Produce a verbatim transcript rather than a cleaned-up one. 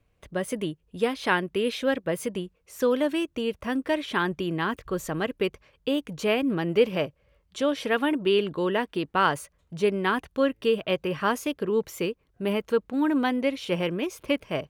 बसदी या शांतेश्वर बसदी सोलहवें तीर्थंकर शांतिनाथ को समर्पित एक जैन मंदिर है जो श्रवणबेलगोला के पास, जिन्नाथपुर के ऐतिहासिक रूप से महत्वपूर्ण मंदिर शहर में स्थित है।